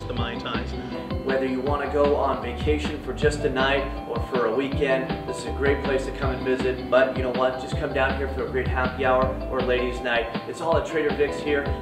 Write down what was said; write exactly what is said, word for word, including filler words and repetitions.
to Mai Tais. Whether you want to go on vacation for just a night or for a weekend, this is a great place to come and visit. But you know what? Just come down here for a great happy hour or ladies' night. It's all at Trader Vic's here.